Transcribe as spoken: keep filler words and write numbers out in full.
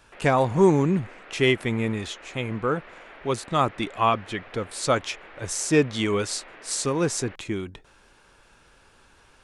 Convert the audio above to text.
Calhoun, chafing in his chamber, was not the object of such assiduous solicitude.